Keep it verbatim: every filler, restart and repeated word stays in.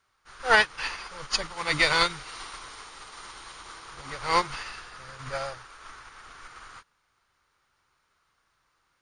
Alright, I'll check it when I get home. When I get home. And, uh,